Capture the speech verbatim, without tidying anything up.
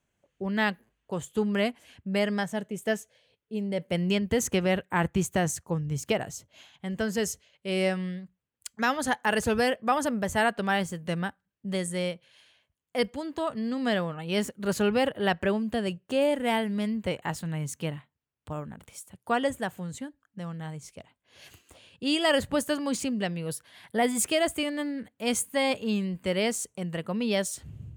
una costumbre ver más artistas independientes que ver artistas con disqueras. Entonces, eh, vamos a, a resolver, vamos a empezar a tomar este tema desde el punto número uno, y es resolver la pregunta de qué realmente hace una disquera por un artista. ¿Cuál es la función de una disquera? Y la respuesta es muy simple, amigos. Las disqueras tienen este interés, entre comillas,